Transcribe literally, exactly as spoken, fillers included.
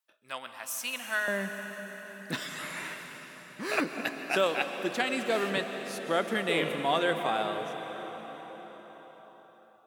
No one has seen her. So the Chinese government scrubbed her name from all their files.